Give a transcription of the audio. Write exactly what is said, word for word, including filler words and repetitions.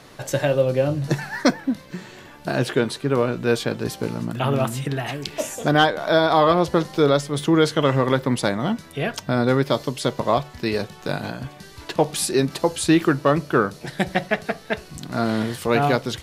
That's a hell of a gun. Jeg skulle ønske det, var, det skjedde i spillet. Men, det hadde vært hilarious. Men jeg, uh, Ara har spilt Last of Us to, det skal dere høre litt om senere. Yeah. Uh, det har vi tatt opp separat i et uh, top, en top secret bunker. uh, for ikke ja. At det skal